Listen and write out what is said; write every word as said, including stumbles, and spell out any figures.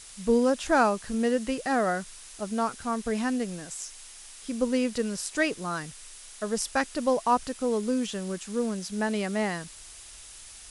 Boulatruelle committed the error of not comprehending this. He believed in the straight line, a respectable optical illusion which ruins many a man.